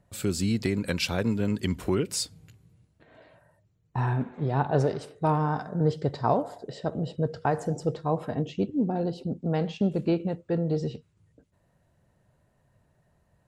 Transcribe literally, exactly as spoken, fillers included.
für Sie den entscheidenden Impuls? Ähm, ja, also ich war nicht getauft. Ich habe mich mit dreizehn zur Taufe entschieden, weil ich Menschen begegnet bin, die sich